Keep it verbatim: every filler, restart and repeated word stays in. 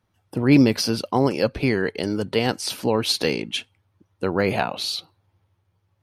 The remixes only appear in the dance floor stage, the Ray House.